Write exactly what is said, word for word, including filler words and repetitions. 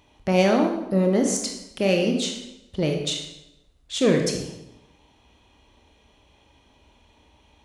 bail, earnest, gage, pledge, surety.